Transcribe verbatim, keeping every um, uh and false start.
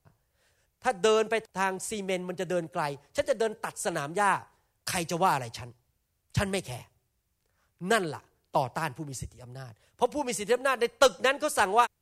ถ้าเดินไปทางซีเมนต์มันจะเดินไกลฉันจะเดินตัดสนามหญ้าใครจะว่าอะไรฉันฉันไม่แคร์นั่นล่ะต่อต้านผู้มีสิทธิอำนาจเพราะผู้มีสิทธิอำนาจในตึกนั้นเขาสั่งว่า